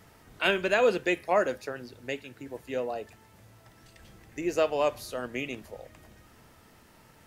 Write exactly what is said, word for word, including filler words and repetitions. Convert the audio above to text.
I mean, but that was a big part of turns making people feel like these level ups are meaningful.